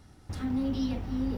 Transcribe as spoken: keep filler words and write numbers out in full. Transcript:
ทำไงดีอะพี่